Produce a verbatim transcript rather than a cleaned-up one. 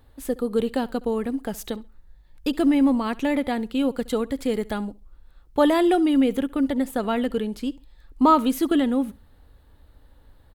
ఆశకు గురికాకపోవడం కష్టం. ఇక మేము మాట్లాడటానికి ఒక చోట చేరతాము, పొలాల్లో మేం ఎదుర్కొంటున్న సవాళ్ల గురించి, మా విసుగులను